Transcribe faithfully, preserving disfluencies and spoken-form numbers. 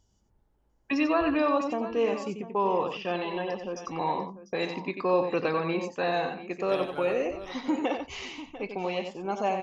Pues igual veo bastante así tipo shonen, ¿no? Ya sabes, como el típico protagonista que todo lo puede. Que como ya, se- no sé,